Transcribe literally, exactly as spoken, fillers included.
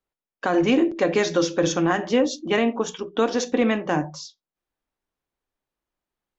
Cal dir que aquests dos personatges ja eren constructors experimentats.